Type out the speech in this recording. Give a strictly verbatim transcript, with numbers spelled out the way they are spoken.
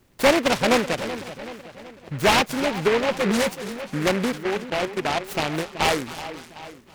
चरित्र हनन कर रही है। जांच में दोनों के बीच लंबी पूछताछ की बात सामने आई।